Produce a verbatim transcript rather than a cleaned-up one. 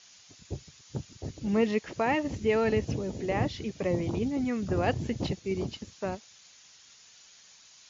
Magic Five сделали свой пляж и провели на нем двадцать четыре часа.